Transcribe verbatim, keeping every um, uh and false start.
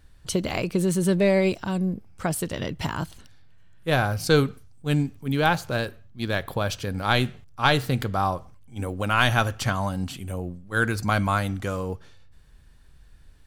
today? Because this is a very unprecedented path. Yeah. So when when you ask that me that question, I I think about, you know, when I have a challenge, you know, where does my mind go?